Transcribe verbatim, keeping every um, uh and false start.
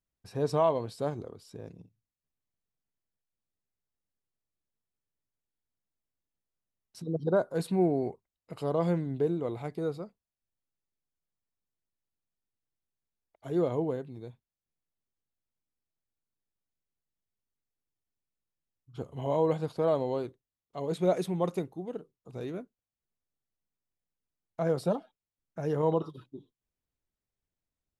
بس هي صعبة مش سهلة بس يعني. بس كده اسمه غراهم بيل ولا حاجة كده صح؟ أيوه هو يا ابني ده. مش- ما هو أول واحد اخترع الموبايل. أو اسمه، لا اسمه مارتن كوبر تقريبا. أيوه صح؟ أيوه هو مارتن كوبر.